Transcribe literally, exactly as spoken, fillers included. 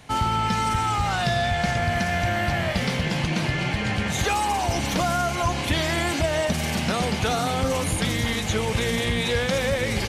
ရောက်ထွက်လို့ခင်းနဲ့နောက်တာတော့စီချိုနေ